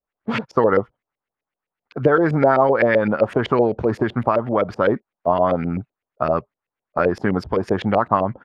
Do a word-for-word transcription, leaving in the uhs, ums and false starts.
sort of. There is now an official PlayStation five website on, uh, I assume it's PlayStation dot com,